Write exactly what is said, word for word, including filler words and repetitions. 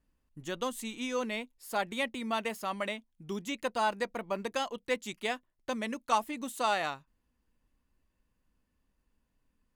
ਜਦੋਂ ਸੀ ਈ ਓ ਨੇ ਸਾਡੀਆਂ ਟੀਮਾਂ ਦੇ ਸਾਹਮਣੇ ਦੂਜੀ ਕਤਾਰ ਦੇ ਪ੍ਰਬੰਧਕਾਂ ਉੱਤੇ ਚੀਕਿਆ ਤਾਂ ਮੈਨੂੰ ਕਾਫ਼ੀ ਗੁੱਸਾ ਆਇਆ।